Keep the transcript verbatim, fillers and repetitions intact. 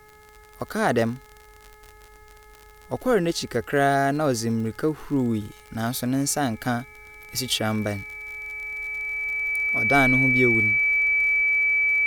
Ɔkaa dɛm. Ɔkɔre n'akyi kakraa na ɔdze mmirika huruwii nanso ne nsa anka asikyiremban. Ɔdan ne ho bio no.